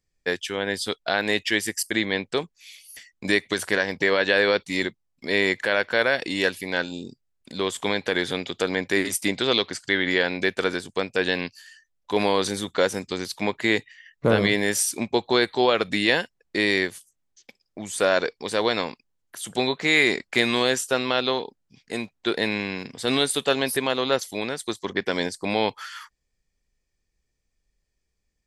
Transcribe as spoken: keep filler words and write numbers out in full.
De hecho, han, eso, han hecho ese experimento de pues que la gente vaya a debatir eh, cara a cara y al final los comentarios son totalmente distintos a lo que escribirían detrás de su pantalla en cómodos en su casa. Entonces, como que Claro, también es un poco de cobardía eh, usar, o sea, bueno, supongo que, que no es tan malo en, to- en, o sea, no es totalmente malo las funas, pues porque también es como